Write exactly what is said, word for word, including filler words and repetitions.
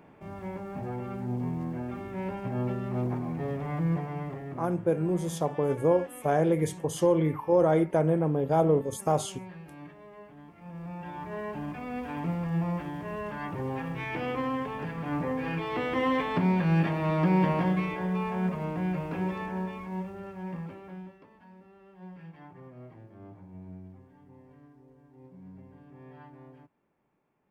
Αν περνούσες από εδώ, θα έλεγες πως όλη η χώρα ήταν ένα μεγάλο εργοστάσιο.